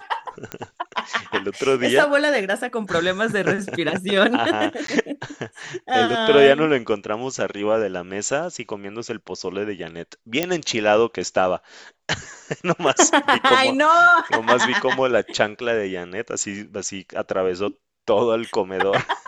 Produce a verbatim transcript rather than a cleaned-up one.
El otro día... Esa bola de grasa con problemas de respiración. Ajá. El otro día nos Ay, lo encontramos arriba de la mesa, así comiéndose el pozole de Janet. Bien enchilado que estaba. Nomás vi ay, como, no. nomás vi como la chancla de Janet así, así atravesó todo el comedor.